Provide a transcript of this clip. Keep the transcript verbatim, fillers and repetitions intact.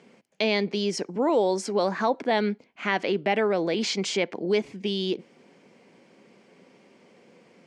And these rules will help them have a better relationship with the